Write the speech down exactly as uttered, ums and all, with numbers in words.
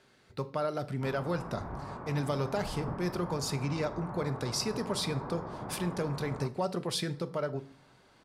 Para la primera vuelta. En el balotaje, Petro conseguiría un cuarenta y siete por ciento frente a un treinta y cuatro por ciento para Gutiérrez.